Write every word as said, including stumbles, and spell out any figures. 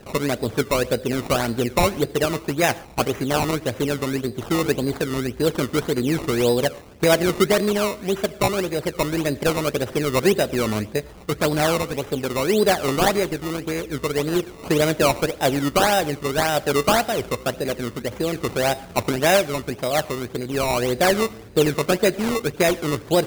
hacer una consulta de pertinencia ambiental y esperamos que ya aproximadamente a fines del dos mil veintisiete, comienzo del dos mil veintiocho, empiece el inicio de obra, que va a tener su término muy cercano de lo que va a ser también la entrega en operaciones de Rita Piedemonte. Esta es una obra que por su envergadura, el área que tiene que intervenir, seguramente va a ser habilitada y entregada por etapa, esto es parte de la planificación que se va a generar durante el trabajo de ingeniería de detalle, pero lo importante aquí es que hay un esfuerzo